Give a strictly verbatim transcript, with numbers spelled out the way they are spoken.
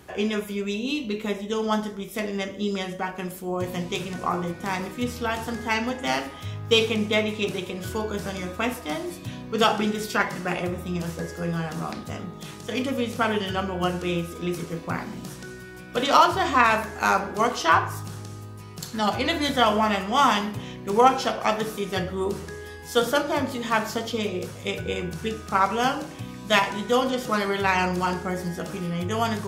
interviewee, because you don't want to be sending them emails back and forth and taking up all their time. If you slot some time with them, they can dedicate, they can focus on your questions without being distracted by everything else that's going on around them. So interview is probably the number one base elicit requirements. But you also have um, workshops. Now, interviews are one-on-one. The workshop obviously is a group. So sometimes you have such a, a, a big problem that you don't just want to rely on one person's opinion. You don't want to